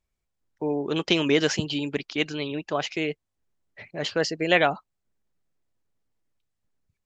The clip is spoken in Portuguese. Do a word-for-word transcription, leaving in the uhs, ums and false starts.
Tipo, eu não tenho medo, assim, de ir em brinquedos nenhum, então acho que, acho que vai ser bem legal.